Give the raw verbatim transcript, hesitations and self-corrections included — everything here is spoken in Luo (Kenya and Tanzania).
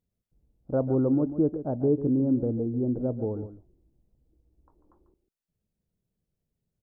Rabolo mochiek adek nie mbele yiend rabolo.